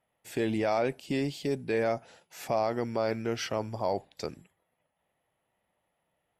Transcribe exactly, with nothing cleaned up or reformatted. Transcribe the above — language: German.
Filialkirche der Pfarrgemeinde Schamhaupten.